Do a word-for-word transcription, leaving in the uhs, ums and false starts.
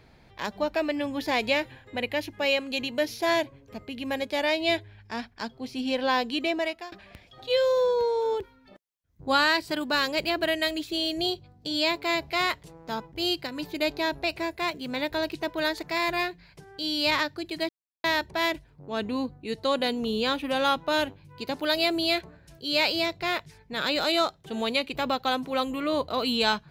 Aku akan menunggu saja mereka supaya menjadi besar. Tapi gimana caranya? Ah, aku sihir lagi deh mereka. Cute. Wah, seru banget ya berenang di sini. Iya, Kakak. Tapi kami sudah capek, Kakak. Gimana kalau kita pulang sekarang? Iya, aku juga lapar. Waduh, Yuto dan Mia sudah lapar. Kita pulang ya, Mia. Iya, iya, Kak. Nah, ayo, ayo. Semuanya kita bakalan pulang dulu. Oh iya,